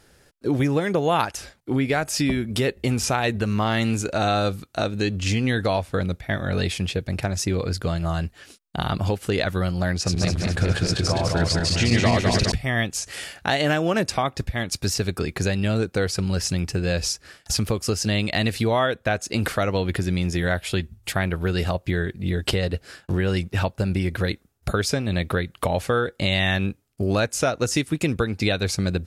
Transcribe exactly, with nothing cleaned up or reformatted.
We learned a lot. We got to get inside the minds of of the junior golfer and the parent relationship and kind of see what was going on. Um, hopefully everyone learned something from coaches to golfers, to junior golfers, to parents. Uh, and I want to talk to parents specifically because I know that there are some listening to this, some folks listening. And if you are, that's incredible because it means that you're actually trying to really help your your kid, really help them be a great person and a great golfer. And let's uh, let's see if we can bring together some of the